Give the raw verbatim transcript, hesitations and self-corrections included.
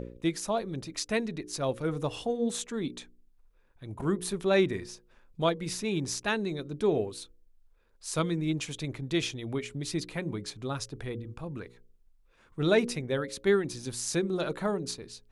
The excitement extended itself over the whole street, and groups of ladies might be seen standing at the doors, some in the interesting condition in which Missus Kenwigs had last appeared in public, relating their experiences of similar occurrences